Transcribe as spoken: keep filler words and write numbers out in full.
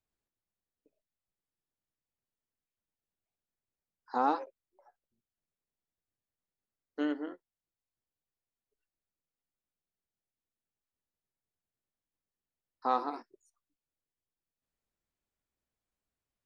हाँ। हम्म हम्म। हाँ हाँ।